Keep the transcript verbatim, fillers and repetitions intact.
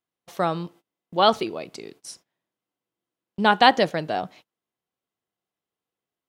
from wealthy white dudes. Not that different, though.